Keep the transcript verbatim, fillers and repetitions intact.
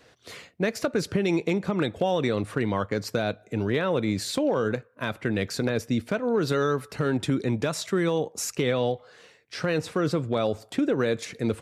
Next up is pinning income inequality on free markets that, in reality, soared after Nixon as the Federal Reserve turned to industrial-scale transfers of wealth to the rich in the